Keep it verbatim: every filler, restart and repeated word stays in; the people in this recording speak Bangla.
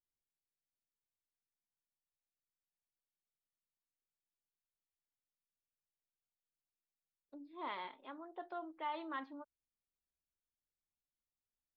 হ্যাঁ, এমনটা তো প্রায় মাঝে মধ্যে।